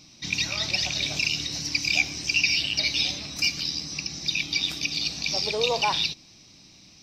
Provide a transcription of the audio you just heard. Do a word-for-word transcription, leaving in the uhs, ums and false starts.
Magdulog ka.